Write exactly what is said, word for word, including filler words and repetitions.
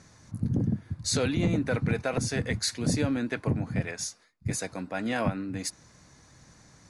Solía interpretarse exclusivamente por mujeres, que se acompañaban de instrumentos.